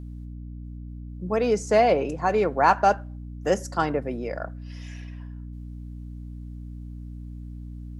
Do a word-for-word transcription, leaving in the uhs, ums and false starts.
what do you say? How do you wrap up this kind of a year?